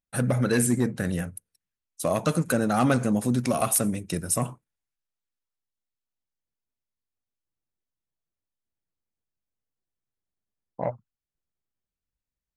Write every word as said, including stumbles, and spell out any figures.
بحب احمد عز جدا يعني. فاعتقد كان العمل كان المفروض يطلع احسن من كده، صح؟ اه.